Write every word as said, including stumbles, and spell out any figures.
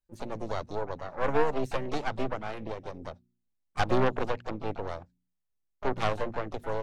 से नदी जाती है वो बता। और वो रिसेंटली अभी बना है इंडिया के अंदर, अभी वो प्रोजेक्ट कंप्लीट हुआ है टू थाउजेंड ट्वेंटी फोर